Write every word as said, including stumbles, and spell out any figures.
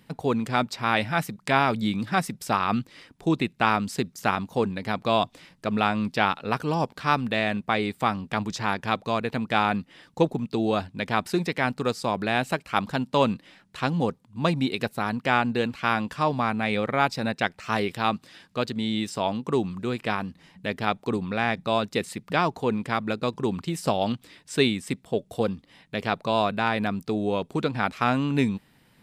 คนครับชายห้าสิบเก้าหญิงห้าสิบสามผู้ติดตามสิบสามคนนะครับก็กำลังจะลักลอบข้ามแดนไปฝั่งกัมพูชาครับก็ได้ทำการควบคุมตัวนะครับซึ่งจากการตรวจสอบและซักถามขั้นต้นทั้งหมดไม่มีเอกสารการเดินทางเข้ามาในราชอาณาจักรไทยครับก็จะมีสองกลุ่มด้วยกันนะครับกลุ่มแรกก็เจ็ดสิบเก้าคนครับแล้วก็กลุ่มที่สอง สี่สิบหกคนนะครับก็ได้นำตัวผู้ต้องหาทั้งหนึ่ง